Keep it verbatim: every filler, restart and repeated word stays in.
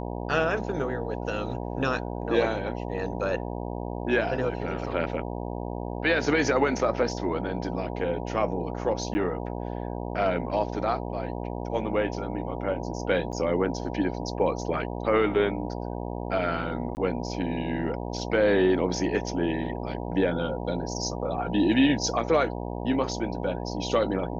Uh, I'm familiar with them. Not, not yeah, like a huge fan, but yeah, I know a few fair, fair, fair. But yeah, so basically I went to that festival and then did like a travel across Europe um, after that, like on the way to then meet my parents in Spain. So I went to a few different spots like Poland, um, went to Spain, obviously Italy, like Vienna, Venice and stuff like that. Have you, have you, I feel like you must have been to Venice. You strike me like a